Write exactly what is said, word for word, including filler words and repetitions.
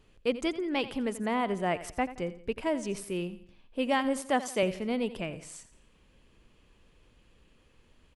It didn't make him as mad as I expected, because, you see, he got his stuff safe in any case.